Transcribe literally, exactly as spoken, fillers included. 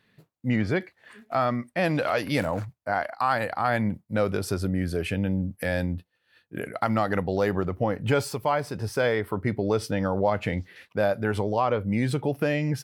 music. Um, and, uh, you know, I, I know this as a musician, and, and I'm not going to belabor the point. Just suffice it to say for people listening or watching that there's a lot of musical things